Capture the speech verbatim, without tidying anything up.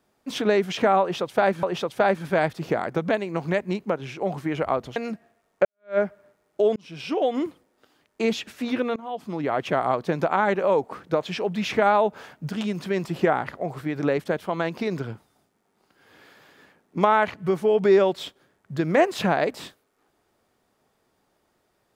mensenlevensschaal is dat, vijf, is dat vijfenvijftig jaar. Dat ben ik nog net niet, maar dat is ongeveer zo oud als... En uh, onze zon is vier komma vijf miljard jaar oud en de aarde ook. Dat is op die schaal drieëntwintig jaar, ongeveer de leeftijd van mijn kinderen. Maar bijvoorbeeld de mensheid